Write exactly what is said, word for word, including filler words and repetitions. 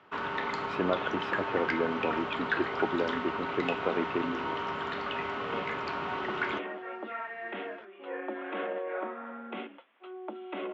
Ces matrices interviennent dans l'étude des problèmes de complémentarité linéaire.